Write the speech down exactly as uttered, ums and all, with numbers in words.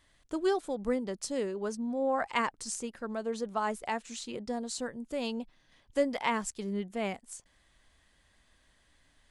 The willful Brenda, too, was more apt to seek her mother's advice after she had done a certain thing than to ask it in advance.